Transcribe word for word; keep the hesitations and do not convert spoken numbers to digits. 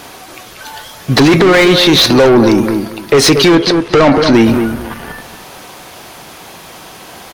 Deliberate slowly, execute promptly.